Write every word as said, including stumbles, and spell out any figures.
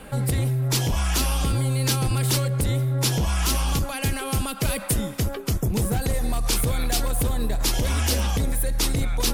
Mini na mashoti mapala na makati muzalema kusonda bosonda kipindi setilipo